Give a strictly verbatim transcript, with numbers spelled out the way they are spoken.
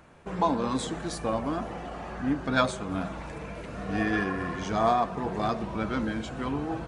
O balanço que estava impresso, né? E já aprovado previamente pelo